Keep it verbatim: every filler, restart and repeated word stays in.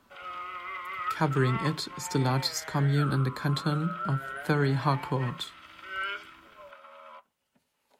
Covering it is the largest commune in the canton of Thury Harcourt.